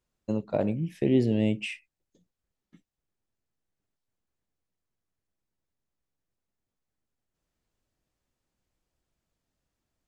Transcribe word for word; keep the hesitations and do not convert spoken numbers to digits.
cara, infelizmente.